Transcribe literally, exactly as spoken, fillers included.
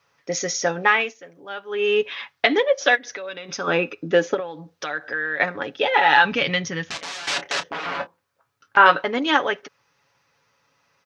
this is so nice and lovely. And then it starts going into like this little darker. I'm like, yeah, I'm getting into this. I like this now. Um, and then, yeah, like